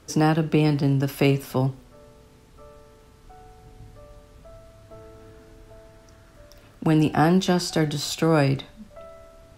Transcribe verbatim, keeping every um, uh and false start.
does not abandon the faithful. When the unjust are destroyed,